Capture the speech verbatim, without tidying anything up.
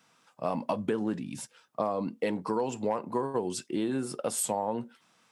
um, abilities. Um, and Girls Want Girls is a song